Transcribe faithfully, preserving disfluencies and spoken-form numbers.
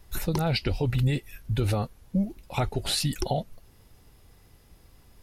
Le personnage de Robinet devint ou raccourci en